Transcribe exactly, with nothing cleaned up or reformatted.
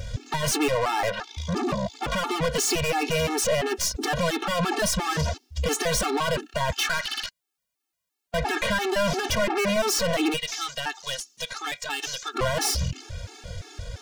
as we arrive. A problem with the C D I games, and it's definitely a problem with this one, is there's a lot of backtracking. Like the kind of Metroid videos, so that you need to come back with the correct item to progress.